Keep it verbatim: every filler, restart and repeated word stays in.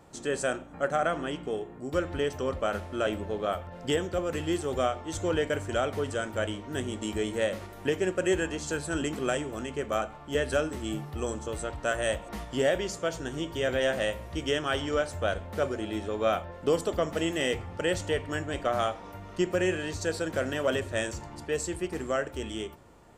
Station अठारह मई को Google play store पर लाइव होगा। गेम कब रिलीज होगा इसको लेकर फिलहाल कोई जानकारी नहीं दी गई है, लेकिन प्री रजिस्ट्रेशन लिंक लाइव होने के बाद यह जल्द ही लॉन्च हो सकता है। यह भी स्पष्ट नहीं किया गया है कि गेम आईओएस पर कब रिलीज होगा। दोस्तों, कंपनी ने एक प्रेस स्टेटमेंट में कहा कि प्री रजिस्ट्रेशन करने वाले फैंस स्पेसिफिक रिवार्ड के लिए